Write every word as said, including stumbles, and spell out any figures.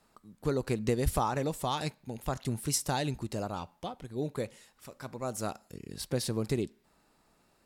quello che deve fare lo fa, e farti un freestyle in cui te la rappa, perché comunque Capo Plaza eh, spesso e volentieri